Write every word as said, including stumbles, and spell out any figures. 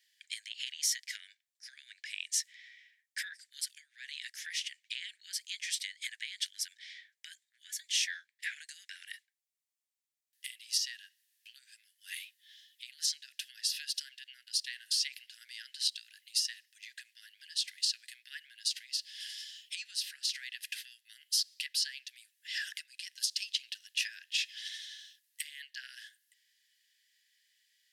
In the eighties sitcom Growing Pains, Kirk was already a Christian and was interested in evangelism, but wasn't sure how to go about it. And he said it blew him away. He listened to it twice. First time didn't understand it. Second time he understood it. And he said, would you combine ministries? So we combined ministries. He was frustrated for twelve months, kept saying to me, how can we get this teaching to the church? And uh,